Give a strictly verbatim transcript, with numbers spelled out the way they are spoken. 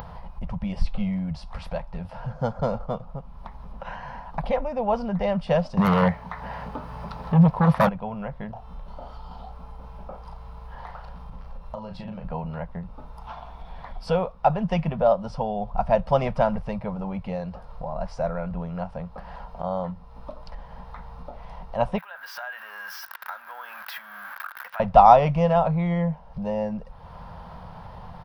it will be a skewed perspective. I can't believe there wasn't a damn chest in here. It would be cool to find a golden record. A legitimate golden record. So, I've been thinking about this whole... I've had plenty of time to think over the weekend while I sat around doing nothing. Um, and I think what I've decided is I'm going to... If I die again out here, then